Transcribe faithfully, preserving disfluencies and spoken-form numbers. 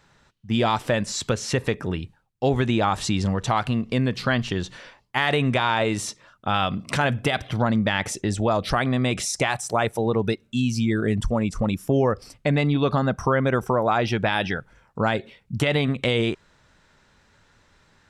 the offense specifically over the offseason. We're talking in the trenches, adding guys, um, kind of depth running backs as well, trying to make Scat's life a little bit easier in twenty twenty-four. And then you look on the perimeter for Elijah Badger, right? Getting a